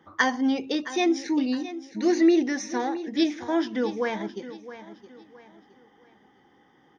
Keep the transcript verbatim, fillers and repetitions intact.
Avenue Étienne Souly, douze mille deux cents Villefranche-de-Rouergue.